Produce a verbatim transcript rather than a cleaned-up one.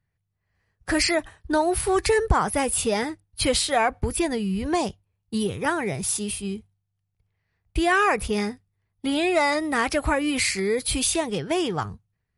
可是农夫珍宝在前，却视而不见的愚昧，也让人唏嘘。第二天，邻人拿这块玉石去献给魏王，